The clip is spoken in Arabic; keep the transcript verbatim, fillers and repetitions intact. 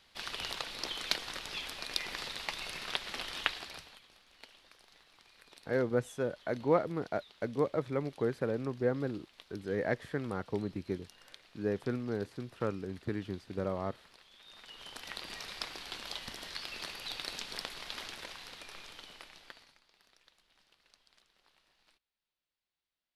ايوه بس اجواء م... اجواء افلامه كويسه لانه بيعمل زي اكشن مع كوميدي كده، زي فيلم سنترال انتليجنس ده لو عارف.